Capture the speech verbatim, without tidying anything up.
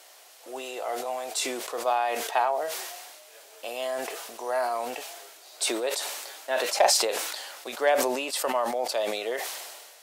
we are going to provide power and ground to it. Now to test it, we grab the leads from our multimeter